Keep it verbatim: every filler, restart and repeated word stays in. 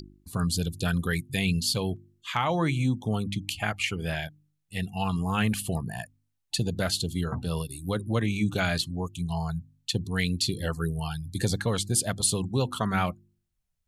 firms that have done great things. So how are you going to capture that in online format to the best of your ability? What what are you guys working on to bring to everyone? Because, of course, this episode will come out